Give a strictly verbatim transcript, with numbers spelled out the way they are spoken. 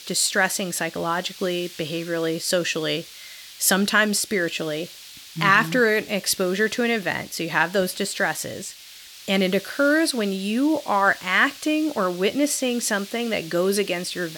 distressing psychologically, behaviorally, socially, sometimes spiritually, mm-hmm. after an exposure to an event. So you have those distresses. And it occurs when you are acting or witnessing something that goes against your